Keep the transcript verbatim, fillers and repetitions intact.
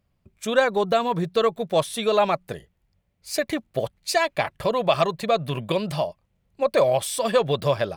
ଚୂରା ଗୋଦାମ ଭିତରକୁ ପଶିଗଲା ମାତ୍ରେ, ସେଠି ପଚା କାଠରୁ ବାହାରୁଥିବା ଦୁର୍ଗନ୍ଧ ମୋତେ ଅସହ୍ୟ ବୋଧ ହେଲା।